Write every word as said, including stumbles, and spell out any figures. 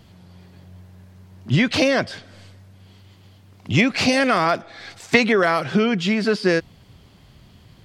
You can't. You cannot figure out who Jesus is